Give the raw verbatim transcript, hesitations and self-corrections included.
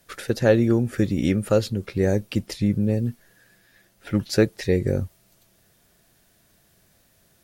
Luftverteidigung für die ebenfalls nuklear getriebenen Flugzeugträger.